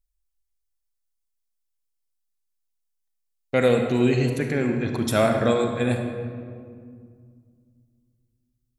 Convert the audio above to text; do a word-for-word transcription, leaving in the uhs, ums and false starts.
Pero tú dijiste que escuchabas rock en... es-